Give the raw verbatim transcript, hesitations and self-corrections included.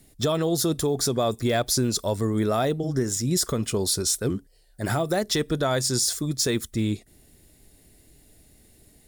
John also talks about the absence of a reliable disease control system and how that jeopardizes food safety.